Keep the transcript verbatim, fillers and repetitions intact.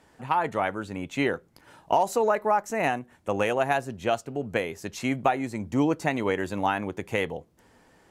high drivers in each ear. Also, like Roxanne, the Layla has adjustable bass, achieved by using dual attenuators in line with the cable.